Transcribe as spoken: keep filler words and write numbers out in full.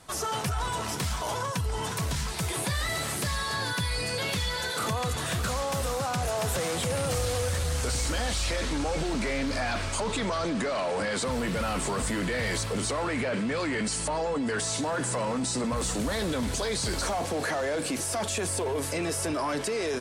Mobile game app Pokemon Go has only been out for a few days, but it's already got millions following their smartphones to the most random places. Carpool karaoke, such a sort of innocent idea.